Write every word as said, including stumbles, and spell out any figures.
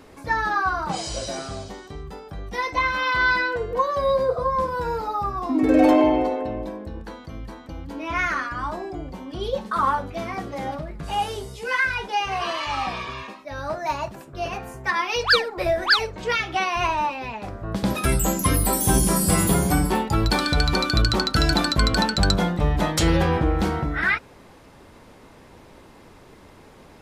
So, ta-da! Woohoo! Now we are gonna build a dragon. So let's get started to build a dragon.